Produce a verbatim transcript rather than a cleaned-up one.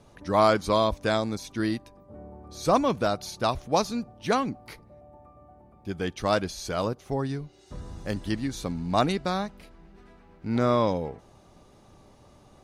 drives off down the street. Some of that stuff wasn't junk. Did they try to sell it for you and give you some money back? No.